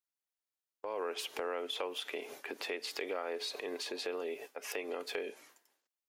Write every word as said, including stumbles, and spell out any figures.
Boris Berezovsky could teach the guys in Sicily a thing or two.